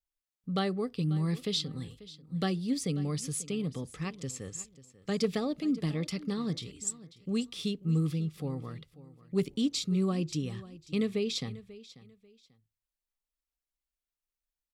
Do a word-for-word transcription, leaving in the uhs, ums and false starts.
By working more efficiently, by using more sustainable practices, by developing better technologies, we keep moving forward with each new idea, innovation.